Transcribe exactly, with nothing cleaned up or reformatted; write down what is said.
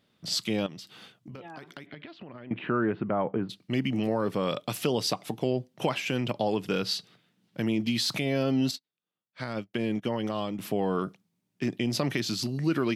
scams. But yeah. I, I guess what I'm curious about is maybe more of a, a philosophical question to all of this. I mean, these scams have been going on for, in, in some cases, literally